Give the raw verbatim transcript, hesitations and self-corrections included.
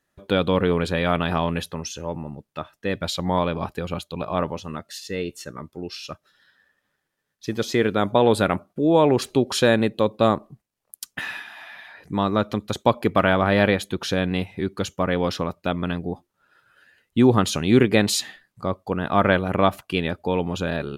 ja torjuu, niin se ei aina ihan onnistunut se homma, mutta T P S maalivahtiosastolle arvosanaksi seitsemän plussa. Sitten jos siirrytään Palloseeran puolustukseen, niin tota, mä oon laittanut tässä pakkipareja vähän järjestykseen, niin ykköspari voisi olla tämmöinen kuin Johansson Jürgens, kakkonen Arel Rafkin ja kolmosen